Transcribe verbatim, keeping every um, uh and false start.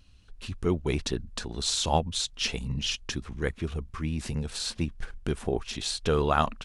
Keeper waited till the sobs changed to the regular breathing of sleep before she stole out